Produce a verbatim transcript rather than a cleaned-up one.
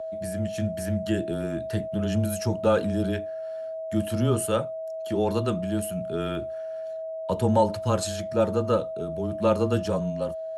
bizim için bizim ge- e, teknolojimizi çok daha ileri götürüyorsa, ki orada da biliyorsun e, atom altı parçacıklarda da e, boyutlarda da canlılar